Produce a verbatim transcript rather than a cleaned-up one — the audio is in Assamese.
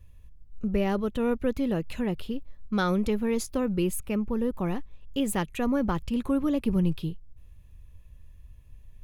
বেয়া বতৰৰ প্ৰতি লক্ষ্য ৰাখি মাউণ্ট এভাৰেষ্টৰ বেছ কেম্পলৈ কৰা এই যাত্ৰা মই বাতিল কৰিব লাগিব নেকি?